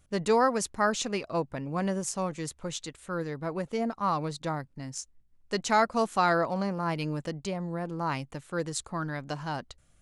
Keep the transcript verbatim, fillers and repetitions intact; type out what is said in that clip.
The door was partially open. One of the soldiers pushed it further, but within all was darkness, the charcoal fire only lighting with a dim red light the furthest corner of the hut.